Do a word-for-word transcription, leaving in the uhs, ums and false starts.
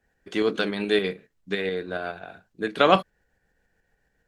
Objetivo también de de la del trabajo.